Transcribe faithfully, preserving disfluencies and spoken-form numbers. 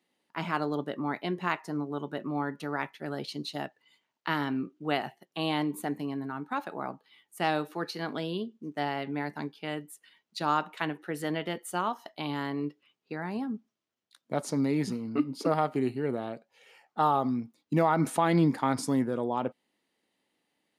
I had a little bit more impact and a little bit more direct relationship um, with, and something in the nonprofit world. So fortunately, the Marathon Kids job kind of presented itself, and here I am. That's amazing. I'm so happy to hear that. Um, you know, I'm finding constantly that a lot of